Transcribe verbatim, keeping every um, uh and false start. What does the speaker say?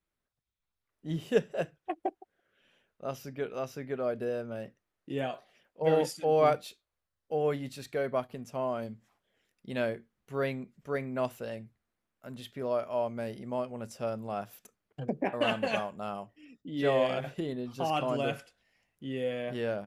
Yeah, that's a good. That's a good idea, mate. Yeah. Or or actually, or you just go back in time, you know, bring bring nothing, and just be like, oh mate, you might want to turn left around about now. Yeah, you know what I mean? And just hard kind left. Of, yeah. Yeah.